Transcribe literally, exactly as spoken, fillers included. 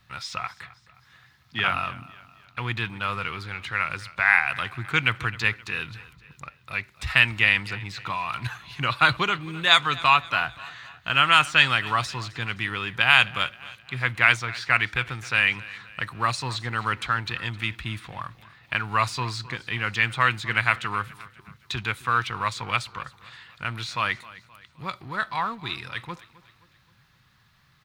gonna suck. Yeah. Um, yeah. And we didn't know that it was going to turn out as bad. Like, we couldn't have predicted, like, ten games and he's gone. You know, I would have never thought that. And I'm not saying, like, Russell's going to be really bad, but you have guys like Scottie Pippen saying, like, Russell's going to return to M V P form. And Russell's, you know, James Harden's going to have to re- to defer to Russell Westbrook. And I'm just like, what? Where are we? Like, what?